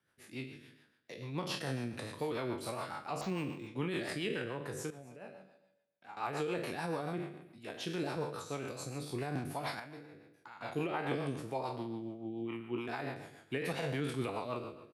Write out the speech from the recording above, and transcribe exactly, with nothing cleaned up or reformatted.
ي الماتش كان كان قوي أوي بصراحة، أصلًا الجون الأخير اللي هو كسبهم ده عايز أقول لك القهوة قامت يعني شبه القهوة اتكسرت أصلًا الناس كلها من الفرحة قامت كله قعد يحضن في بعض وال واللي قاعد لقيت واحد بيسجد على الأرض.